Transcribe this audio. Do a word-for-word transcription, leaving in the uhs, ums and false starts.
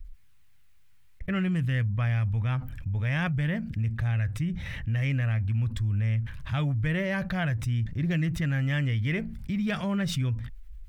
Ino ni mithemba ya mboga. Mboga ya mbere ni karati na ina rangi mutune. Hau mbere ya karati iriganitie na nyanya igiri iria onacio